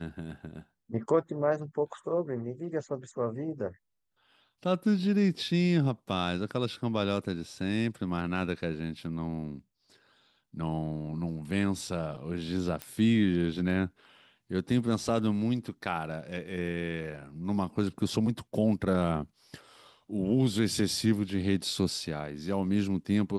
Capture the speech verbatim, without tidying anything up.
Me conte mais um pouco sobre, me diga sobre sua vida. Tá tudo direitinho, rapaz. Aquelas cambalhotas de sempre, mas nada que a gente não, não, não vença os desafios, né? Eu tenho pensado muito, cara, é, é, numa coisa, porque eu sou muito contra o uso excessivo de redes sociais e, ao mesmo tempo,